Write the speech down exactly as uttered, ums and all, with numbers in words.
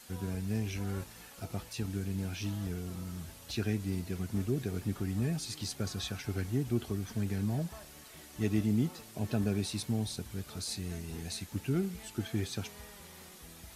de la neige à partir de l'énergie euh, tirée des, des retenues d'eau, des retenues collinaires. C'est ce qui se passe à Serre-Chevalier, d'autres le font également. Il y a des limites. En termes d'investissement, ça peut être assez, assez coûteux. Ce que fait Serre